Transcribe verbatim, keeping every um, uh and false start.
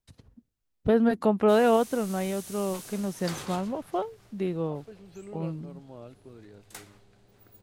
Pues me compró de otro, no hay otro que no sea el smartphone. No, Digo, pues un celular un... normal podría ser.